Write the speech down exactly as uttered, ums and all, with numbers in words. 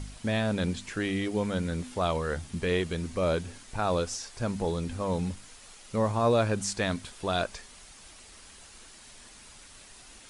Man and tree, woman and flower, babe and bud, palace, temple and home, Norhala had stamped flat.